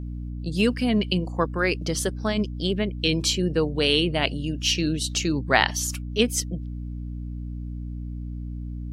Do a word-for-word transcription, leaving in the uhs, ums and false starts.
You can incorporate discipline even into the way that you choose to rest. It's